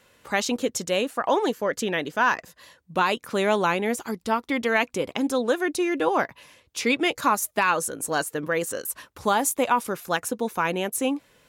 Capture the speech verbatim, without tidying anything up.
Impression kit today for only fourteen ninety-five. Byte clear aligners are doctor-directed and delivered to your door. Treatment costs thousands less than braces. Plus, they offer flexible financing,